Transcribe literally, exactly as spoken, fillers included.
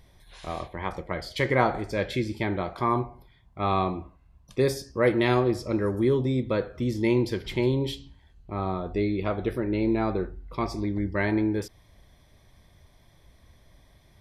uh, for half the price. Check it out. It's at cheesy cam dot com. Um, this right now is under Wieldy, but these names have changed. Uh, they have a different name now. They're constantly rebranding this.